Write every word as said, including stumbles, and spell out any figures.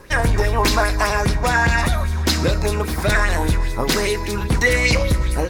Now you ain't on my eye, why? Nothing to find. I wait through the day. I